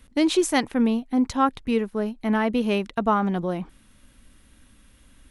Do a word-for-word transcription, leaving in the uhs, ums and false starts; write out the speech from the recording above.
Then she sent for me and talked beautifully, and I behaved abominably.